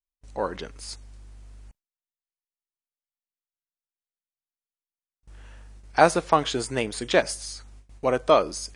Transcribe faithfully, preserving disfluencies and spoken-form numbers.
Origins. As the function's name suggests, what it does